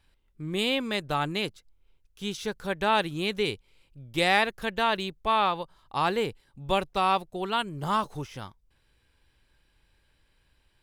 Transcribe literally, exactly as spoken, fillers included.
में मैदानै च किश खढारियें दे गैर-खढारी भाव आह्‌ले बर्ताव कोला नाखुश आं।